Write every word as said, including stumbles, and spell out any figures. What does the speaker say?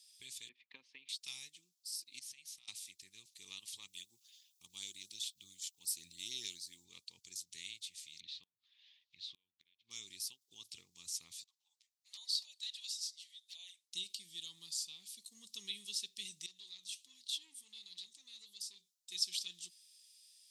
Perfeito. Você fica sem estádio e sem S A F, entendeu? Porque lá no Flamengo a maioria das, dos conselheiros e o atual presidente, enfim, eles são, em sua grande maioria, são contra uma S A F do clube. Não só a ideia de você se endividar e ter que virar uma S A F, como também você perder do lado esportivo, né? Não adianta nada você ter seu estádio de...